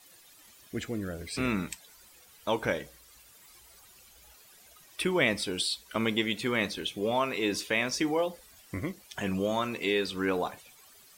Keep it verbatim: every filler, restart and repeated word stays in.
Which one you rather see? Mm. Okay. Two answers. I'm going to give you two answers. One is fantasy world, mm-hmm. and one is real life.